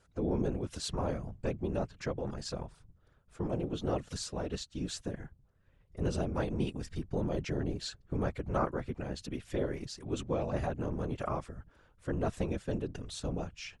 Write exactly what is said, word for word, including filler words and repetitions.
The woman with the smile begged me not to trouble myself, for money was not of the slightest use there, and as I might meet with people in my journeys whom I could not recognize to be fairies, it was well I had no money to offer, for nothing offended them so much